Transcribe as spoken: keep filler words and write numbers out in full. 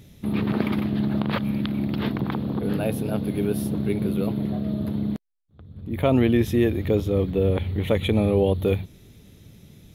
They were nice enough to give us a drink as well. You can't really see it because of the reflection of the water.